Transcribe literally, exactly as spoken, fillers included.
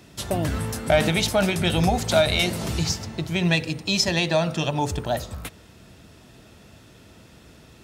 Uh, the wishbone will be removed, so it, it will make it easily done to remove the breast.